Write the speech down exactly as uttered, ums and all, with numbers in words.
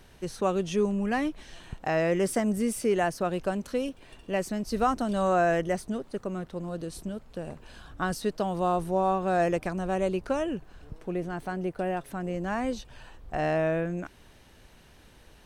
Des soirées de jeux au moulin. Euh, le samedi, c'est la soirée country. La semaine suivante, on a euh, de la snoot, c'est comme un tournoi de snoot. Euh, ensuite, on va avoir euh, le carnaval à l'école pour les enfants de l'école Enfants des Neiges. Euh,